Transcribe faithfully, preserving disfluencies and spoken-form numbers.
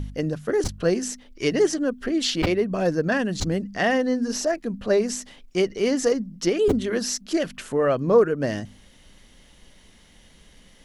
In the first place, it isn't appreciated by the management, and in the second place, it is a dangerous gift for a motorman.